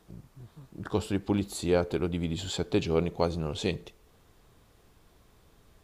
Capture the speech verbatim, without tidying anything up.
il costo di pulizia te lo dividi su sette giorni, quasi non lo senti.